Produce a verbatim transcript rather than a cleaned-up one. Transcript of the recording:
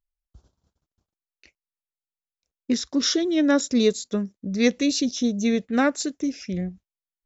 искушение наследством две тысячи девятнадцатый фильм